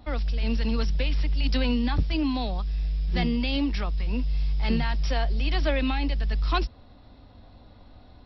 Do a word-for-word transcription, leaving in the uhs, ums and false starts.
of claims, and he was basically doing nothing more than name dropping, and that uh, leaders are reminded that the Constitution